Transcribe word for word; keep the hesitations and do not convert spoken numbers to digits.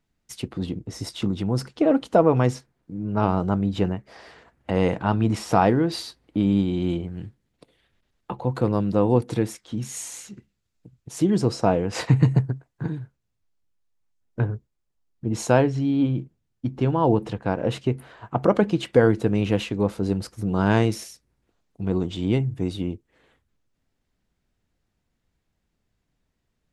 esse tipo de, esse estilo de música, que era o que tava mais na, na mídia, né? É, a Miley Cyrus e. ah, Qual que é o nome da outra? Eu esqueci. Sirius ou Cyrus? Uhum. Miley Cyrus e. E tem uma outra, cara. Acho que a própria Katy Perry também já chegou a fazer músicas mais com melodia, em vez de.